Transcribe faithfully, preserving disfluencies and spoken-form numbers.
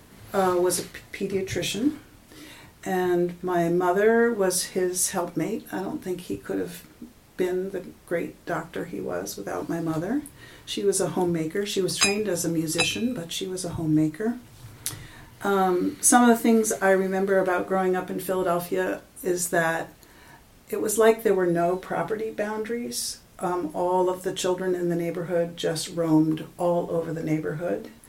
uh, was a pediatrician, and my mother was his helpmate. I don't think he could have been the great doctor he was without my mother. She was a homemaker. She was trained as a musician, but she was a homemaker. Um, some of the things I remember about growing up in Philadelphia is that it was like there were no property boundaries. Um, all of the children in the neighborhood just roamed all over the neighborhood.